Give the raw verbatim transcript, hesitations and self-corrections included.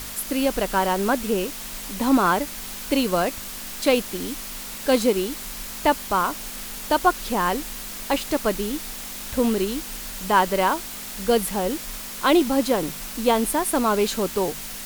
स्त्रिय प्रकारांमध्ये धमार, त्रिवट, चैती, कजरी, टप्पा, तपख्याल, अष्टपदी, ठुमरी, दादरा, गझल आणि भजन यांचा समावेश होतो.